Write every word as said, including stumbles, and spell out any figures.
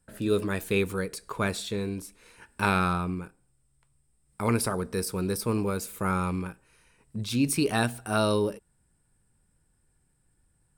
A few of my favorite questions. Um, I want to start with this one. This one was from G T F O.